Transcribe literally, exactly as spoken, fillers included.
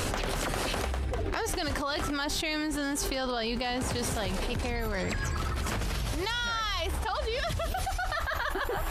I'm just gonna collect mushrooms in this field while you guys just like take care of work. Nice! Told you!